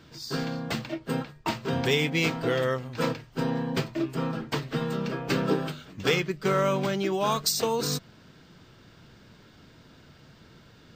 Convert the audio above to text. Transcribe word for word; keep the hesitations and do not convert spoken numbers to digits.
Baby girl, baby girl, when you walk so